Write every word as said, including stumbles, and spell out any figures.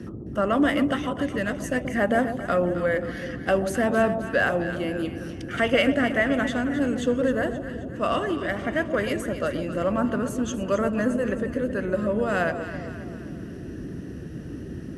طالما انت حاطط لنفسك هدف او او سبب او يعني حاجة انت هتعمل عشانها الشغل ده، فاه يبقى حاجة كويسة. طيب طالما انت بس مش مجرد نازل لفكرة اللي هو